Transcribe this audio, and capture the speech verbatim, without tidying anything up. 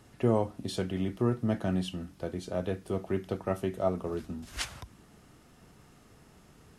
D A W is a deliberate mechanism that is added to a cryptographic algorithm.